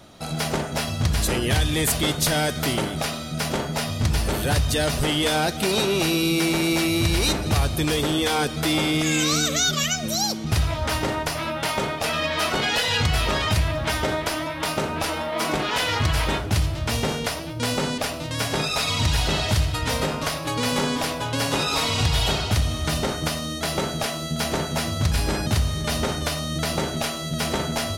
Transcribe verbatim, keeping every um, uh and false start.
छियालीस की छाती राजा भैया की बात नहीं आती।